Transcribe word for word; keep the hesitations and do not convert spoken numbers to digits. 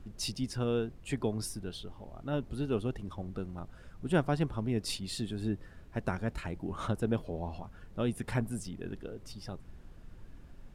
骑机车去公司的时候啊，那不是有时候停红灯吗？我居然发现旁边的骑士就是还打开台鼓，然后在那边滑滑滑，然后一直看自己的这个绩效。